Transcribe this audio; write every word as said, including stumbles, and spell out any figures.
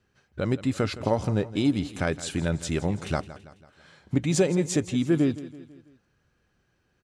damit die versprochene Ewigkeitsfinanzierung klappt. Mit dieser Initiative will